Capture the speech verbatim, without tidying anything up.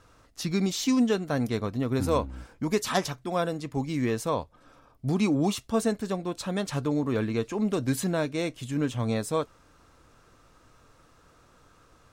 지금이 시운전 단계거든요. 그래서 음. 이게 잘 작동하는지 보기 위해서 물이 오십 퍼센트 정도 차면 자동으로 열리게 좀 더 느슨하게 기준을 정해서